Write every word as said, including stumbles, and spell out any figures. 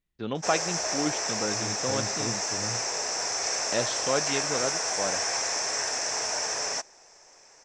Eu não pago imposto no Brasil, É então só imposto, assim, né? é só dinheiro jogado fora.